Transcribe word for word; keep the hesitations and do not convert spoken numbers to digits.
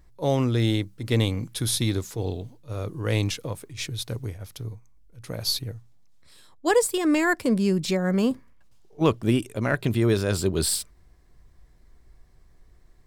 only beginning to see the full uh, range of issues that we have to address here. What is the American view, Jeremy? Look, the American view is as it was